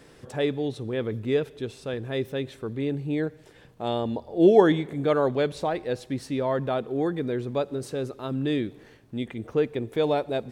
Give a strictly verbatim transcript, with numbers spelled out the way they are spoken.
tables, and we have a gift just saying, hey, thanks for being here. Um, or you can go to our website, S B C R dot org, and there's a button that says I'm new. And you can click and fill out that